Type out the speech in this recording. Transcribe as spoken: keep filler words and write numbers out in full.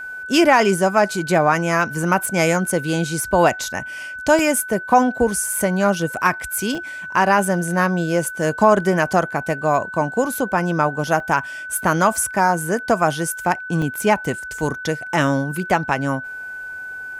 i realizować działania wzmacniające więzi społeczne. To jest konkurs Seniorzy w Akcji, a razem z nami jest koordynatorka tego konkursu, pani Małgorzata Stanowska z Towarzystwa Inicjatyw Twórczych E. Witam panią